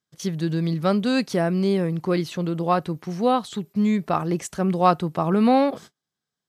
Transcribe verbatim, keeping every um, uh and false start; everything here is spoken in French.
de deux mille vingt-deux qui a amené une coalition de droite au pouvoir, soutenue par l'extrême droite au Parlement.